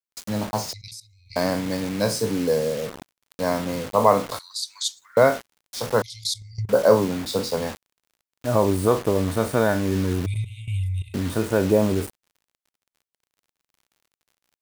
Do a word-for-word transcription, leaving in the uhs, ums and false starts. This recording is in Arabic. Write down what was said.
إن أنا حاسس يعني من الناس اللي يعني طبعا أنت خلصت مصر كلها، شكلك شخص محب أوي للمسلسل يعني. اه بالظبط، هو المسلسل يعني بالنسبة لي المسلسل جامد.